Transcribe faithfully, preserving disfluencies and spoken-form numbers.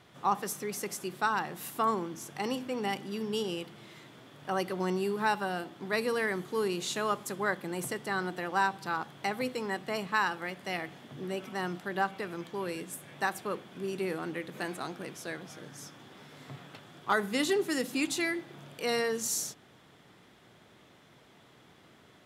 Office three sixty-five, phones, anything that you need. Like when you have a regular employee show up to work and they sit down at their laptop, everything that they have right there, make them productive employees. That's what we do under Defense Enclave Services. Our vision for the future is